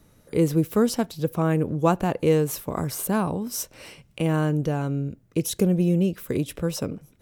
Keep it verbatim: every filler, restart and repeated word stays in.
is we first have to define what that is for ourselves, and um, it's going to be unique for each person.